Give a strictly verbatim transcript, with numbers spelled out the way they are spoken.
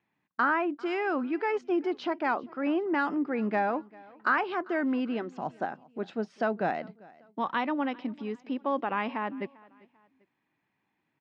I do. You guys need to check out Green Mountain Gringo. I had their medium salsa, which was so good. Well, I don't want to confuse people, but I had the